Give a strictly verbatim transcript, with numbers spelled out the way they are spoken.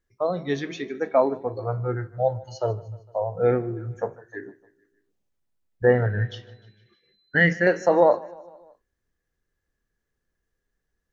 falan. Gece bir şekilde kaldık orada. Ben böyle monta sarıldım falan. Öyle uyudum. Çok kötüydü. Değmedi hiç. Neyse sabah